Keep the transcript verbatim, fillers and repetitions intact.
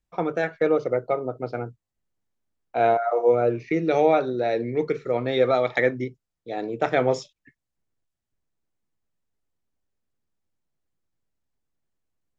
متاحف حلوه شبه الكرنك مثلا. آه، والفيل اللي هو ال- الملوك الفرعونيه بقى والحاجات دي. يعني تحيا مصر.